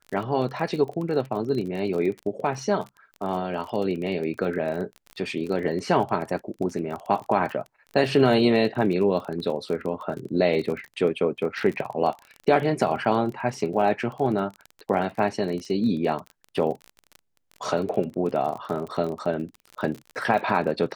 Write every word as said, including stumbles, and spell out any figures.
然后它这个空着的房子里面有一幅画像，呃，然后里面有一个人，就是一个人像画在屋子里面画挂着。但是呢，因为他迷路了很久，所以说很累，就是就就就睡着了。第二天早上他醒过来之后呢，突然发现了一些异样，就很恐怖的，很很很很害怕的，就